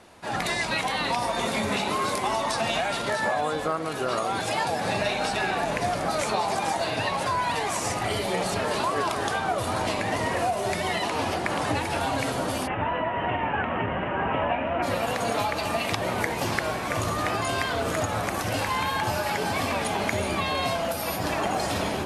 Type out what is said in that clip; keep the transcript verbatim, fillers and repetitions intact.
Always on the job.